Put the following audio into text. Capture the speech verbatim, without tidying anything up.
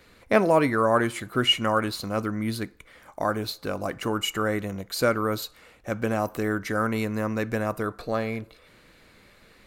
And a lot of your artists, your Christian artists and other music artists uh, like George Strait and et cetera have been out there, Journey and them, they've been out there playing.